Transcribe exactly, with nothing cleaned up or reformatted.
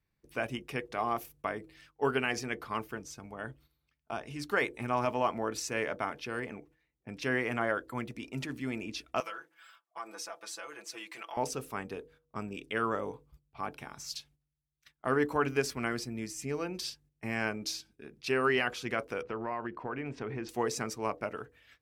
that he kicked off by organizing a conference somewhere. Uh, he's great, and I'll have a lot more to say about Jerry. And, and Jerry and I are going to be interviewing each other on this episode, and so you can also find it on the Arrow podcast. I recorded this when I was in New Zealand, and Jerry actually got the, the raw recording, so his voice sounds a lot better